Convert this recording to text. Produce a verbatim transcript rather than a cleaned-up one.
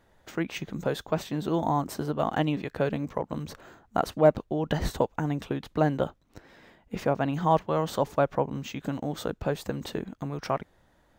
For each you can post questions or answers about any of your coding problems, that's web or desktop, and includes Blender. If you have any hardware or software problems, you can also post them too, and we'll try to